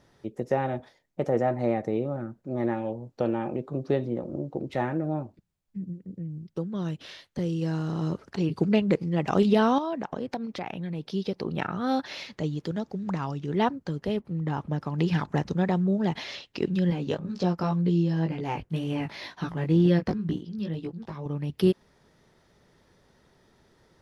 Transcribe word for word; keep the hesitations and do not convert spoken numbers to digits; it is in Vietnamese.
Thì thực ra là cái thời gian hè thế mà ngày nào tuần nào cũng đi công viên thì cũng cũng chán đúng không? Ừ, ừ, ừ, đúng rồi. Thì ờ, thì cũng đang định là đổi gió, đổi tâm trạng này, này kia cho tụi nhỏ á. Tại vì tụi nó cũng đòi dữ lắm, từ cái đợt mà còn đi học là tụi nó đã muốn là kiểu như là dẫn cho con đi ờ, Đà Lạt nè, hoặc là đi ờ, tắm biển như là Vũng Tàu đồ này kia.